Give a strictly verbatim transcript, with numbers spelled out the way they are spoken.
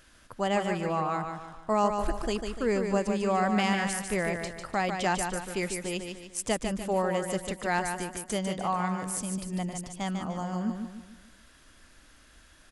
whatever you are, or I'll quickly prove whether you are man or spirit," cried Jasper fiercely, stepping forward as if to grasp the extended arm that seemed to menace him alone.